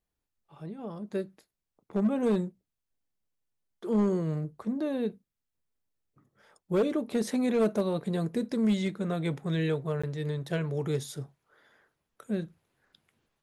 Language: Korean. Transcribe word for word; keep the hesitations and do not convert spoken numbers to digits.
아니야. 근데 보면은, 음, 근데 왜 이렇게 생일을 갖다가 그냥 뜨뜻미지근하게 보내려고 하는지는 잘 모르겠어. 그,